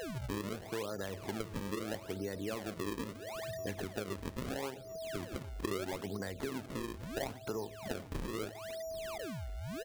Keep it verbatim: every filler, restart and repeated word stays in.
Por esto agradecemos también la solidaridad que tuvimos el sector de Putumayo, el sector de la comuna de Kelce, Castro,